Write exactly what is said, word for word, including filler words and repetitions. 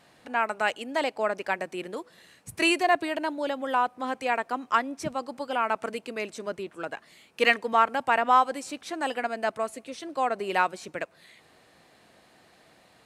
ണെന്ന് ഇന്നലെ കോടതി കണ്ടെത്തിയിരുന്നു. സ്ത്രീധന പീഡനം മൂലമുള്ള ആത്മഹത്യ അടക്കം അഞ്ച് വകുപ്പുകളാണ് പ്രതിക്കുമേൽ ചുമത്തിയിട്ടുള്ളത്. കിരൺകുമാറിന് പരമാവധി ശിക്ഷ നൽകണമെന്ന് പ്രോസിക്യൂഷൻ കോടതിയിൽ ആവശ്യപ്പെടും.